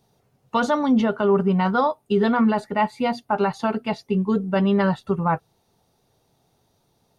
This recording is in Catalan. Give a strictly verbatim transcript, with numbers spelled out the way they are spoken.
Posa'm un joc a l'ordinador i dona'm les gràcies per la sort que has tingut venint a destorbar-me.